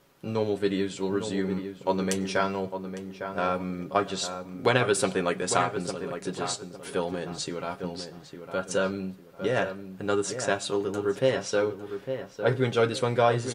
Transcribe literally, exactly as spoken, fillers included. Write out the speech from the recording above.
normal videos will resume normal videos on the main channel. On the main channel. Um, I just um, whenever something like this happens, I like to just film it and see what happens. But um, yeah, another successful little repair. So I hope you enjoyed this one, guys.